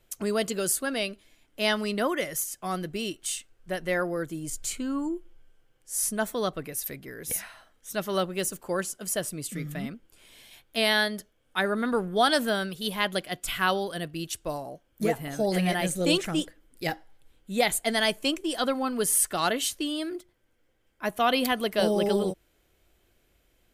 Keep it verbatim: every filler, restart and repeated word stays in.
we went to go swimming, and we noticed on the beach that there were these two Snuffleupagus figures. Yeah. Snuffleupagus, of course, of Sesame Street mm-hmm. fame. And I remember one of them, he had like a towel and a beach ball yep, with him. Holding and it in his I little think trunk. The, yep. Yes. And then I think the other one was Scottish themed. I thought he had like a oh. like a little